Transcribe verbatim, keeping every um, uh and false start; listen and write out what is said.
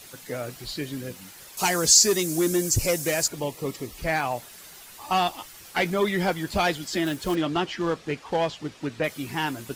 uh, decision to hire a sitting women's head basketball coach with Cal. Uh, I know you have your ties with San Antonio. I'm not sure if they cross with, with Becky Hammon, but